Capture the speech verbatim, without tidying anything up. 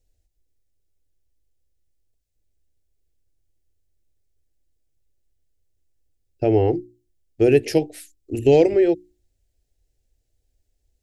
Tamam. Böyle çok zor mu yok?